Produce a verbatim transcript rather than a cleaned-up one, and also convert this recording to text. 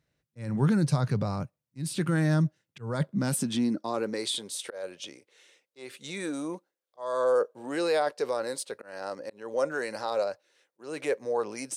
And we're going to talk about Instagram direct messaging automation strategy. If you are really active on Instagram and you're wondering how to really get more leads